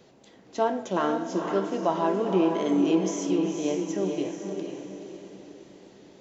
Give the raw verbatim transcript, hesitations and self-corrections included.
John Clang, Zulkifli Baharudin, and Lim Siew Lian Sylvia.